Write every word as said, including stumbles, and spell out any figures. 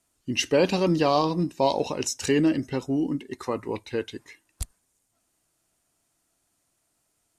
In späteren Jahren war auch als Trainer in Peru und Ecuador tätig.